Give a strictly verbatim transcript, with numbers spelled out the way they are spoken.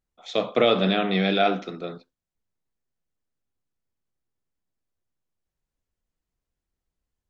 Sos pro, tenés un nivel alto entonces.